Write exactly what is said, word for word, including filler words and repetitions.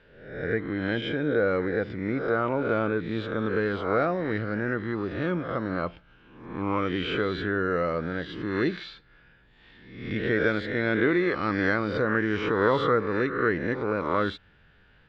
Like we mentioned, uh, we got to meet Donald down at Music on the Bay as well, and we have an interview with him coming up in one of these shows here uh, in the next few weeks. D K Dennis King on duty on the Island Time Radio Show. We also had the late, great Nicolette Larson